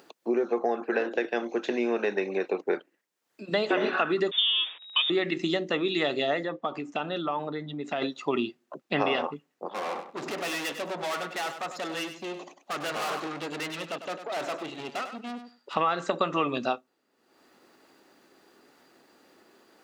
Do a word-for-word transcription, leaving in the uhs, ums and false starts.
पूरे पे कॉन्फिडेंस है कि हम कुछ नहीं होने देंगे, तो फिर नहीं अभी अभी देखो ये डिसीजन तभी लिया गया है जब पाकिस्तान ने लॉन्ग रेंज मिसाइल छोड़ी इंडिया पे। हाँ, उसके पहले जब तक वो बॉर्डर के आसपास चल रही थी और दस बारह किलोमीटर की रेंज में, तब तक ऐसा कुछ नहीं था, हमारे सब कंट्रोल में था।